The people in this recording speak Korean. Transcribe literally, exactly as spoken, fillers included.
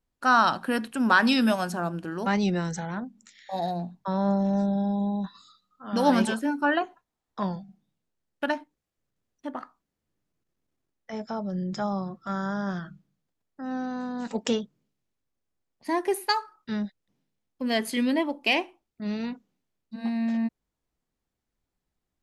그래도 좀 많이 유명한 사람들로? 많이 유명한 사람? 어, 어. 어, 너가 아, 이거, 먼저 생각할래? 어, 그래, 해봐. 내가 먼저, 아, 음, 오케이. 생각했어? 응, 그럼 내가 질문해볼게. 응. 음,